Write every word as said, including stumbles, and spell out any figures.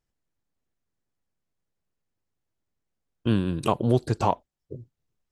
うんうん。あ、思ってた。